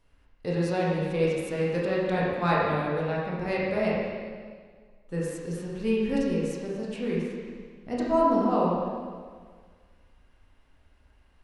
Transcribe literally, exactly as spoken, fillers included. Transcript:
It is only fair to say that I don't quite know when I can pay it back. This is the plea piteous with the truth, and upon the whole,